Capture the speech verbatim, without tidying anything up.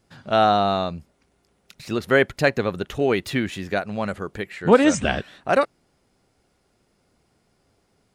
Um, she looks very protective of the toy, too. She's got in one of her pictures. What so. is that? I don't